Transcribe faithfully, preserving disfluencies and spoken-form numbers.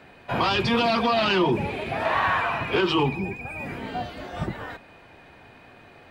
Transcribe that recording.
Maitira yagwayo. Ezoku.